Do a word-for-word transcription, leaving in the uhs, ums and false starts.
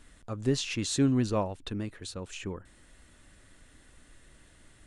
Of this she soon resolved to make herself sure.